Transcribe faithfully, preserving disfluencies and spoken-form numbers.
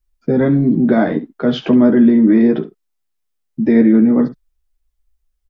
Ferengi customarily wear their universal